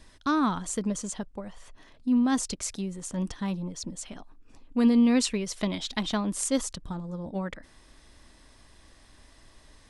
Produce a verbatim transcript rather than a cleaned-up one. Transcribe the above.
"Ah," said Missus Hepworth, "you must excuse this untidiness, Miss Hale. When the nursery is finished, I shall insist upon a little order."